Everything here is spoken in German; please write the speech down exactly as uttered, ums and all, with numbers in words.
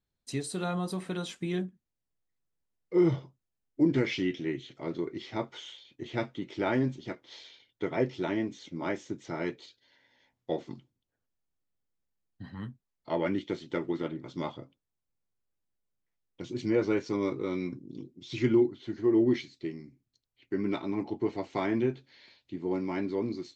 Ziehst du da immer so für das Spiel? Äh, Unterschiedlich. Also ich habe ich hab die Clients, ich habe drei Clients meiste Zeit offen. Mhm. Aber nicht, dass ich da großartig was mache. Das ist mehr so jetzt so ein Psycholo psychologisches Ding. Ich bin mit einer anderen Gruppe verfeindet, die wollen mein Sonnensystem